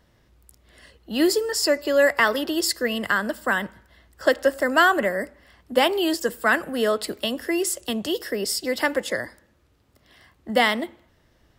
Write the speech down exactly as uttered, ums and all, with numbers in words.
Using the circular L E D screen on the front, click the thermometer, then use the front wheel to increase and decrease your temperature. Then,